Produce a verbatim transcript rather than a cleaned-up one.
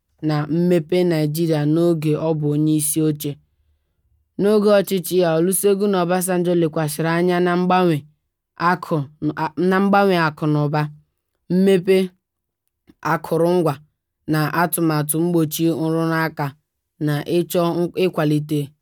na mmepe Naịjirịa n'oge ọ bụ onyeisi oche. N'oge ọchịchị ya, Olusegun Obasanjo lekwasịrị anya na mgbanwe akụ na mgbanwe akụ na ụba, mmepe akụrụngwa na atụmatụ mgbochi nrụrụaka na ịchọ ịkwalite